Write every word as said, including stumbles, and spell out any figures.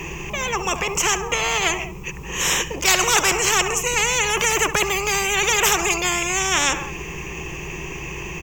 แกลงมาเป็นฉันเด้แกลงมาเป็นฉันสิแล้วแกจะเป็นยังไงแล้วแกจะทำยังไงอ่ะ